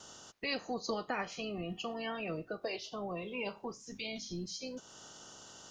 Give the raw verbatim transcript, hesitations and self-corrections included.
猎户座大星云中央有一个被称为猎户四边形星